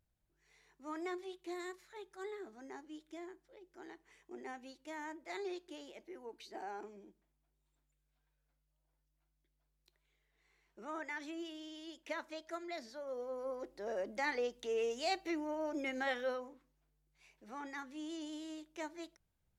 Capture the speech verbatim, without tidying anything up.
Vou navigar fricola, vou navigar fricola, vou navigar daleki. Et puis ça. Vou navigar fait comme les autres daleki. Et puis au numéro. Vou navigar fait